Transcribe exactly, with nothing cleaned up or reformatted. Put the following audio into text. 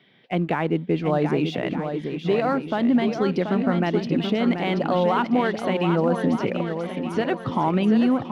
and guided visualization. And guided visualization. They are fundamentally they are different fundamentally from meditation different from and a lot more exciting to listen to. Instead of calming you